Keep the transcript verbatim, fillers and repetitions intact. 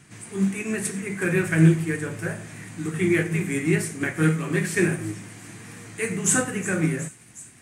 उन तीन में से भी एक करियर फाइनल किया जाता है looking at the various macro economic scenario. एक दूसरा तरीका भी है